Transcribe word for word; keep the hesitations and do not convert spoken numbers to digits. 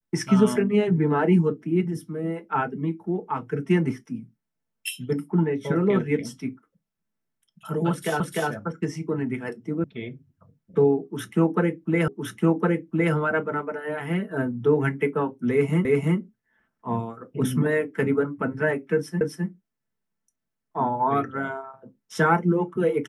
हाँ। स्किज़ोफ्रेनिया एक बीमारी होती है जिसमें आदमी को आकृतियां दिखती हैं, बिल्कुल नेचुरल ओके और ओके। रियलिस्टिक, और वो उसके उसके अच्छा। आसपास किसी को नहीं दिखाई देती वो। ओके। तो उसके ऊपर एक प्ले उसके ऊपर एक प्ले हमारा बना बनाया है, अ, दो घंटे का प्ले है प्ले है और हम्म। उसमें करीबन पंद्रह एक्टर्स हैं, और ओके। अ, चार लोग एक